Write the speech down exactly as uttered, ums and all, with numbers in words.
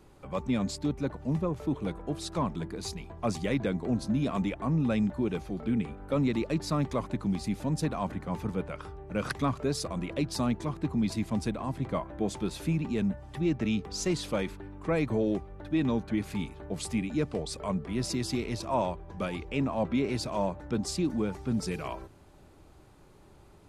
wat nie aanstootlik, onwelvoeglik of skadelik is nie. As jy dink ons nie aan die aanlyn kode voldoen nie, kan jy die Uitsaai Klagtekommissie van Suid-Afrika verwittig. Rig klagtes aan die Uitsaai Klagtekommissie van Suid-Afrika, posbus vier een twee drie ses vyf, Craig Hall twee nul twee vier, of stuur die e-pos aan b c c s a by n a b s a punt co punt z a.